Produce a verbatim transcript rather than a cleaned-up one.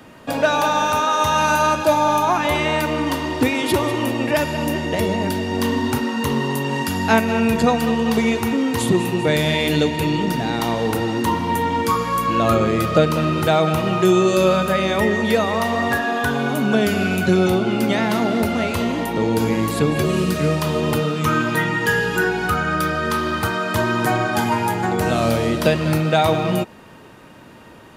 Đó có em Thủy Xuân rất đẹp, anh không biết xuân về lúc nào, lời tình đồng đưa theo gió, mình thương nhau mấy tuổi xuân rồi. Lời tình đồng